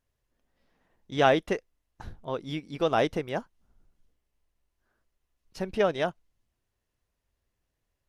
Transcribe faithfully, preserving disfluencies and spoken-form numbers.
이 아이템, 어, 이, 이건 아이템이야? 챔피언이야?